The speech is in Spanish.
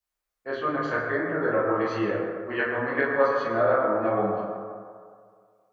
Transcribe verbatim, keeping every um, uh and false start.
Es un ex agente de la policía, cuya familia fue asesinada con una bomba.